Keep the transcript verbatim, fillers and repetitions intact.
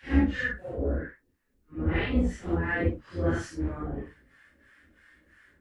Capture four. Minus five plus one.